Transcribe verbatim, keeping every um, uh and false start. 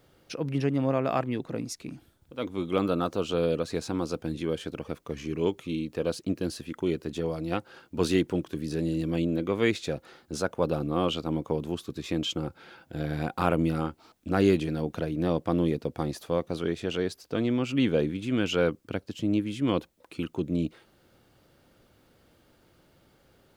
obniżenie morale armii ukraińskiej. Tak wygląda na to, że Rosja sama zapędziła się trochę w kozi róg i teraz intensyfikuje te działania, bo z jej punktu widzenia nie ma innego wyjścia. Zakładano, że tam około dwustutysięczna armia najedzie na Ukrainę, opanuje to państwo. Okazuje się, że jest to niemożliwe i widzimy, że praktycznie nie widzimy od kilku dni